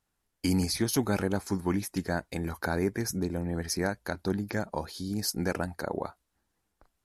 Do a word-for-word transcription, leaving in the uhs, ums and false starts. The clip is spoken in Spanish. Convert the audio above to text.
Inició su carrera futbolística en los cadetes de la Universidad Católica O'Higgins de Rancagua.